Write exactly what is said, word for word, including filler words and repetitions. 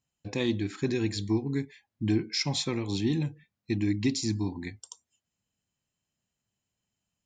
Bataille de Fredericksburg, de Chancellorsville et de Gettysburg.